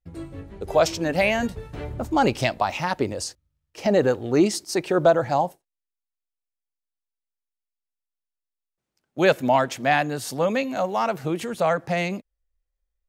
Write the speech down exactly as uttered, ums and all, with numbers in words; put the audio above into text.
The question at hand, if money can't buy happiness, can it at least secure better health? With March Madness looming, a lot of Hoosiers are paying